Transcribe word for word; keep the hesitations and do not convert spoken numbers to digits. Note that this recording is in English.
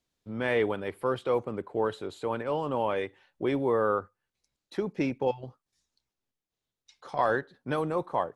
May when they first opened the courses. So in Illinois, we were two people, cart, no, no cart.